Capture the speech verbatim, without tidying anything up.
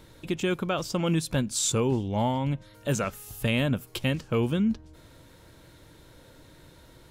Make a joke about someone who spent so long as a fan of Kent Hovind?